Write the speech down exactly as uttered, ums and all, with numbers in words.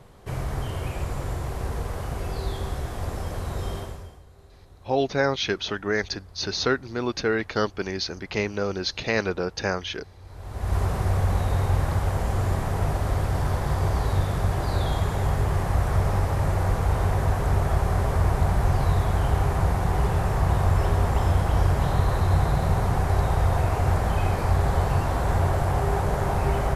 Whole townships were granted to certain military companies and became known as Canada Township.